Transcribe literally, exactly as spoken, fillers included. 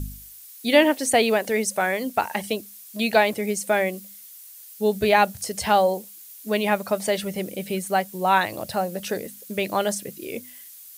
you don't have to say you went through his phone, but I think you going through his phone will be able to tell when you have a conversation with him if he's like lying or telling the truth and being honest with you.